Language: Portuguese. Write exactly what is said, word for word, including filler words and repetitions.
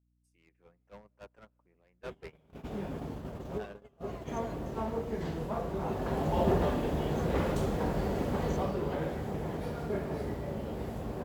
Possível, então tá tranquilo, ainda bem. É.